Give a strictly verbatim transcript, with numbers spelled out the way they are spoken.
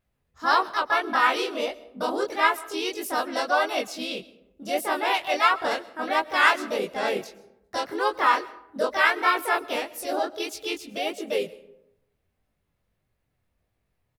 हम अपन बाड़ी में बहुत रास चीज सब लगौने छी जे समय अयला पर हमरा काज दैत अछि। कखनो काल दोकानदार सबकेँ सेहो किछु किछु बेच दैत